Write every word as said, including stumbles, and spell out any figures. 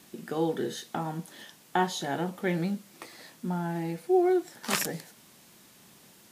goldish um, eyeshadow, creamy. My fourth, let's see,